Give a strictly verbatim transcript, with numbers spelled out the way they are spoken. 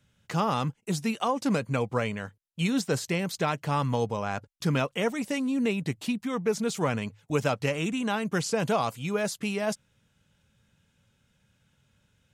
Com is the ultimate no-brainer. Use the Stamps dot com mobile app to mail everything you need to keep your business running with up to eighty-nine percent off U S P S